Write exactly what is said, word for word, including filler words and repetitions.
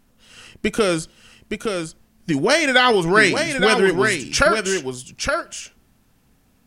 Because because the way that I was raised, whether, I was it was raised church, whether it was church,